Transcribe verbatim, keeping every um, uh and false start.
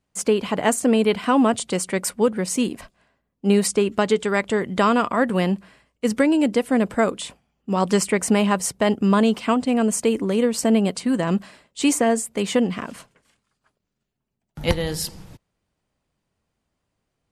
The state had estimated how much districts would receive. New State Budget Director Donna Arduin is bringing a different approach. While districts may have spent money counting on the state later sending it to them, she says they shouldn't have. It is